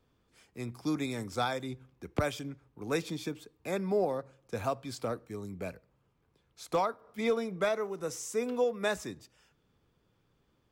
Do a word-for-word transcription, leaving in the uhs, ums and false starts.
including anxiety, depression, relationships, and more to help you start feeling better. Start feeling better with a single message.